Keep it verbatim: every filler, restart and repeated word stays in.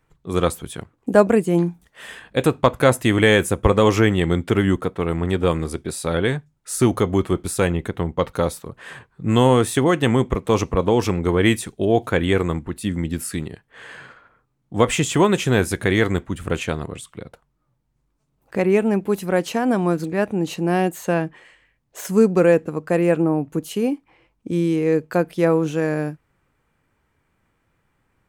Здравствуйте. Добрый день. Этот подкаст является продолжением интервью, которое мы недавно записали. Ссылка будет в описании к этому подкасту. Но сегодня мы тоже продолжим говорить о карьерном пути в медицине. Вообще, с чего начинается карьерный путь врача, на ваш взгляд? Карьерный путь врача, на мой взгляд, начинается с выбора этого карьерного пути. И, как я уже